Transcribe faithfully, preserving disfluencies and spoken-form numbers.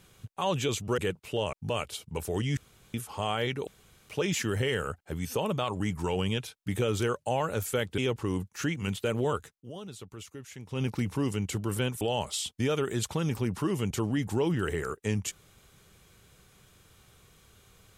I'll just break it plug. But before you shave, hide, or place your hair, have you thought about regrowing it? Because there are effectively approved treatments that work. One is a prescription clinically proven to prevent loss. The other is clinically proven to regrow your hair into